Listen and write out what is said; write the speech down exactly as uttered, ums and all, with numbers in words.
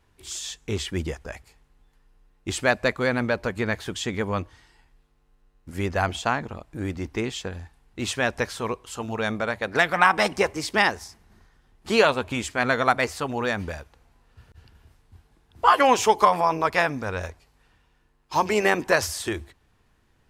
és, és vigyetek. Ismertek olyan embert, akinek szüksége van vidámságra, üdítésre? Ismertek szomorú embereket? Legalább egyet ismersz? Ki az, aki ismer legalább egy szomorú embert? Nagyon sokan vannak emberek. Ha mi nem tesszük,